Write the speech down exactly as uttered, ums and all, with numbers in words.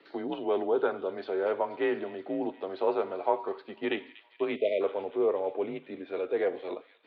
Kui usuelu edendamise ja evangeeliumi kuulutamise asemel hakkakski kirik põhitähelepanu pöörama poliitilisele tegevusele.